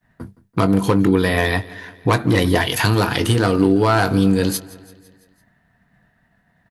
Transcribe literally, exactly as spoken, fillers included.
มันเป็นคนดูแลวัดใหญ่ๆทั้งหลายที่เรารู้ว่ามีเงิน